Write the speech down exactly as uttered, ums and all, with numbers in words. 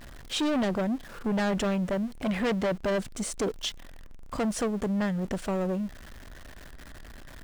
Shiunagon, who now joined them and heard their birth to stitch, consoled the nun with the following.